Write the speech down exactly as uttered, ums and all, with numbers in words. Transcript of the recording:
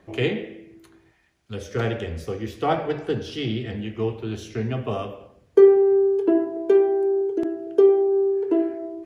Okay, let's try it again. So you start with the G and you go to the string above.